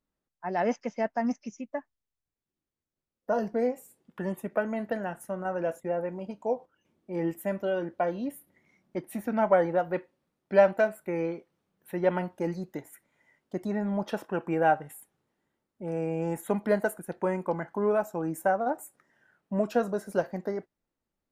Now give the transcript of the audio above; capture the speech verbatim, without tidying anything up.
a la vez que sea tan exquisita. Tal vez, principalmente en la zona de la Ciudad de México, el centro del país, existe una variedad de plantas que se llaman quelites, que tienen muchas propiedades. Eh, son plantas que se pueden comer crudas o guisadas. Muchas veces la gente